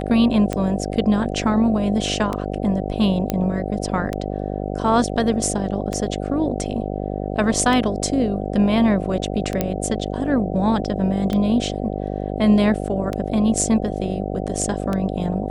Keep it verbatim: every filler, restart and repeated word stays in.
screen influence could not charm away the shock and the pain in Margaret's heart, caused by the recital of such cruelty, a recital, too, the manner of which betrayed such utter want of imagination, and therefore of any sympathy with the suffering animal.